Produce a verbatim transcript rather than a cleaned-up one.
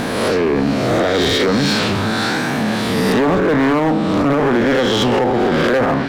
eh, a elecciones. Y hemos tenido una política que es un poco compleja.